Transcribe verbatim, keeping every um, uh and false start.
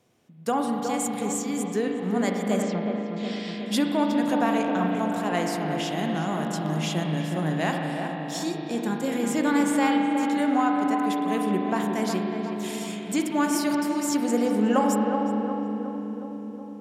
dans une pièce précise de mon habitation. Je compte me préparer un plan de travail sur Notion, hein, Team Notion Forever. Qui est intéressé dans la salle? Dites-le moi, peut-être que je pourrais vous le partager. Dites-moi surtout si vous allez vous lancer